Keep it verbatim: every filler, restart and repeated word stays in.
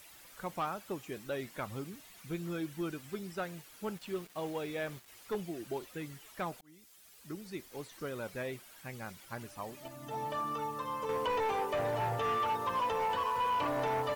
Khám phá câu chuyện đầy cảm hứng về người vừa được vinh danh huân chương O A M công vụ bội tinh cao quý đúng dịp Australia Day hai không hai sáu.